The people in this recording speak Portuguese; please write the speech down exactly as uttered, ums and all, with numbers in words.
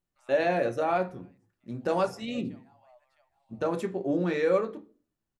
É, exato. Então, assim, então, tipo, um euro, tu